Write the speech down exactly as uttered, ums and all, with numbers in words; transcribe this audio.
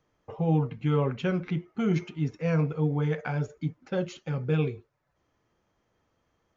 The old girl gently pushed his hand away as he touched her belly.